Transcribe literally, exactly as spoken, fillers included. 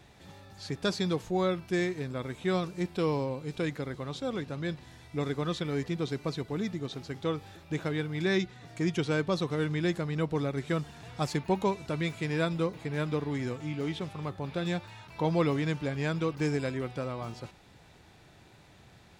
se está haciendo fuerte en la región. Esto, esto hay que reconocerlo y también lo reconocen los distintos espacios políticos, el sector de Javier Milei, que dicho sea de paso, Javier Milei caminó por la región hace poco, también generando, generando ruido, y lo hizo en forma espontánea, como lo vienen planeando desde La Libertad Avanza.